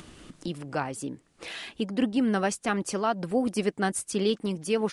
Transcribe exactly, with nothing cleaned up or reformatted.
и в Газе. И к другим новостям. Тела двух девятнадцатилетних девушек